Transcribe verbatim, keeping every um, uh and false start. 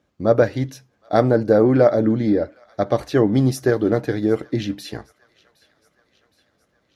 Mabahith Amn al-Dawla al-Ouliya appartient au ministère de l'Intérieur égyptien.